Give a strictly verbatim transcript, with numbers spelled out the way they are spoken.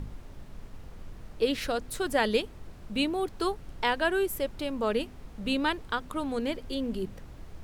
এই স্বচ্ছ জালে বিমূর্ত এগারোই সেপ্টেম্বরে বিমান আক্রমণের ঈঙ্গিত